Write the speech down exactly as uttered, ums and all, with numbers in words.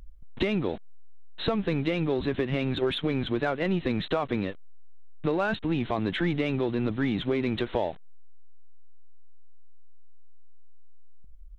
Dangle. Something dangles if it hangs or swings without anything stopping it. The last leaf on the tree dangled in the breeze waiting to fall.